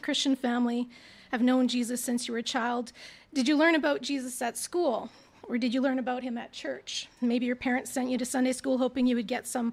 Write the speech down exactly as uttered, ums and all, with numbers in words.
Christian family, have known Jesus since you were a child. Did you learn about Jesus at school, or did you learn about him at church? Maybe your parents sent you to Sunday school hoping you would get some